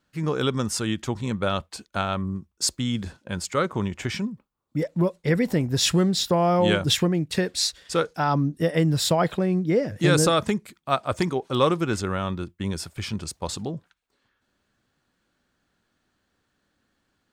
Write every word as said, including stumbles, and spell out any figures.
Technical elements, are you talking about um, speed and stroke or nutrition? Yeah, well, everything, the swim style, yeah. the swimming tips, so, um, and the cycling, yeah. Yeah, the, so I think I think a lot of it is around being as efficient as possible.